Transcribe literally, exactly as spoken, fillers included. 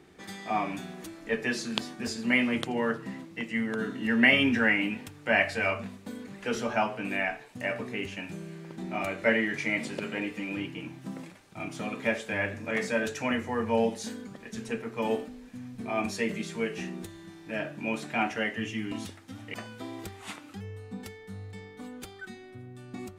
Um, if this is this is mainly for if your your main drain backs up, this will help in that application. Uh, better your chances of anything leaking. Um, so to catch that, like I said, it's twenty-four volts. It's a typical um, safety switch that most contractors use.